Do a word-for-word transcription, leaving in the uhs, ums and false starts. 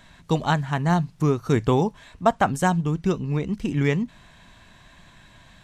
Công an Hà Nam vừa khởi tố, bắt tạm giam đối tượng Nguyễn Thị Luyến,